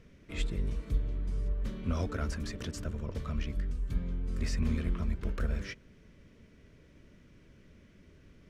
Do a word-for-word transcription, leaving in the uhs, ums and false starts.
Jištění. Mnohokrát jsem si představoval okamžik, kdy si můj reklamy poprvé všiml.